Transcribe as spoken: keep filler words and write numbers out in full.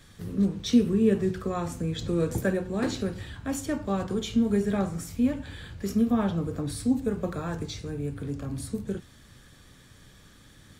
ну, чаевые дают классные, что стали оплачивать, остеопаты, очень много из разных сфер. То есть неважно, вы там супер богатый человек или там супер